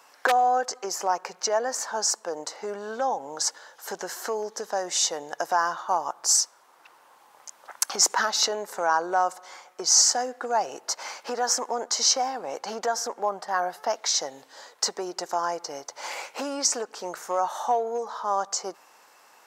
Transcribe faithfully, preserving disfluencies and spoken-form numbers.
God is like a jealous husband who longs for the full devotion of our hearts. His passion for our love is so great, he doesn't want to share it. He doesn't want our affection to be divided. He's looking for a wholehearted